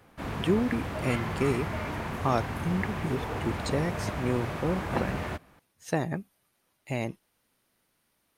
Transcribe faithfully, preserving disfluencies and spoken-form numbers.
Judy and Gabe are introduced to Jack's new girlfriend, Sam, an